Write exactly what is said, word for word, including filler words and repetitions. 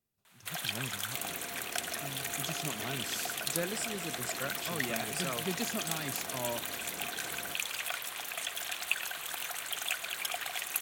I don't know that. They're just not nice. Their listeners are distraction. Oh yeah, they're, they're just not nice. Or